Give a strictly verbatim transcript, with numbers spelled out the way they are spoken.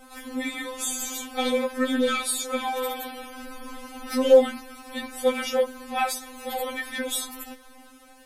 Drawn in Photoshop, plastic, or diffuse.